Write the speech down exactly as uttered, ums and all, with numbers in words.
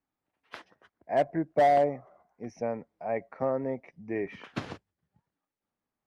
Apple pie is an iconic dish.